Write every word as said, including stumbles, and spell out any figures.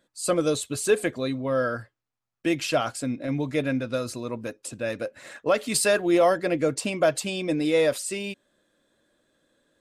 some of those specifically were big shocks, and, and we'll get into those a little bit today. But like you said, we are going to go team by team in the A F C.